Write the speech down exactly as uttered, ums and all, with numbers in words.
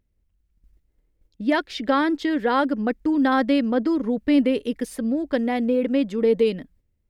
यक्षगान च राग मट्टू नांऽ दे मधुर रूपें दे इक समूह् कन्नै नेड़मे जुड़े दे न।